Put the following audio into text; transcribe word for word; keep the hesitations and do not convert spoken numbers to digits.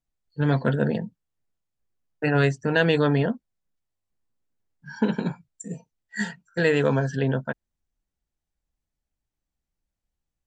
no me acuerdo bien, pero este, un amigo mío, sí, le digo Marcelino.